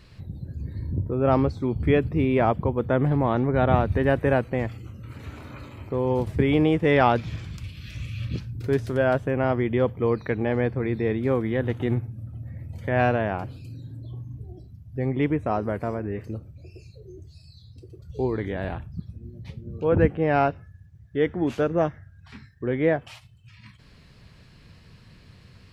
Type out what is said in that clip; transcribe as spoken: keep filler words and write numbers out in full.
तो ज़रा मसरूफियत थी, आपको पता है मेहमान वगैरह आते जाते रहते हैं, तो फ्री नहीं थे आज, तो इस वजह से ना वीडियो अपलोड करने में थोड़ी देरी हो गई है। लेकिन खैर है यार, जंगली भी साथ बैठा हुआ, देख लो उड़ गया यार। वो देखें यार, ये कबूतर था, उड़ गया।